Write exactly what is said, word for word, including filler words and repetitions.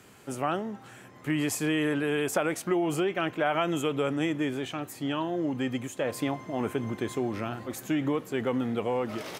se vendre. Puis le, ça a explosé quand Clara nous a donné des échantillons ou des dégustations. On a fait goûter ça aux gens. Fait que si tu y goûtes, c'est comme une drogue.